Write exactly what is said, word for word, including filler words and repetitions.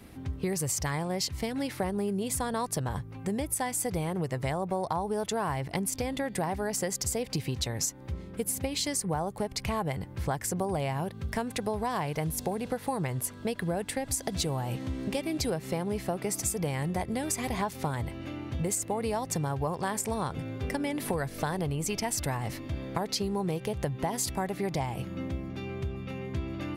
Here's a stylish, family-friendly Nissan Altima, the midsize sedan with available all-wheel drive and standard driver assist safety features. Its spacious, well-equipped cabin, flexible layout, comfortable ride, and sporty performance make road trips a joy. Get into a family-focused sedan that knows how to have fun. This sporty Altima won't last long. Come in for a fun and easy test drive. Our team will make it the best part of your day.